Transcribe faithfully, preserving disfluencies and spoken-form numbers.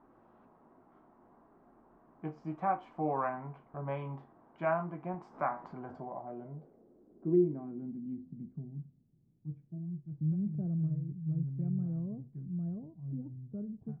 Its detached fore-end remained jammed against that little island, Green Island it used to be called, which forms the stepping stone between the mainland of Goat Island